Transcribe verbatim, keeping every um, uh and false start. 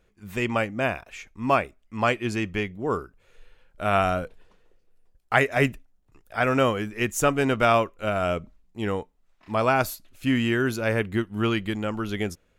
they might mash. Might. Might is a big word. Uh, I, I, I don't know. It, it's something about, uh, you know, my last few years, I had good, really good numbers against